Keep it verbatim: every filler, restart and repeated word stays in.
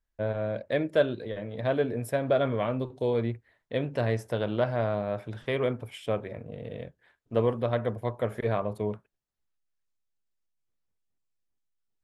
آه، امتى ال- يعني هل الانسان بقى لما يبقى عنده القوة دي امتى هيستغلها في الخير وامتى في الشر يعني؟ ده برضه حاجة بفكر فيها على طول.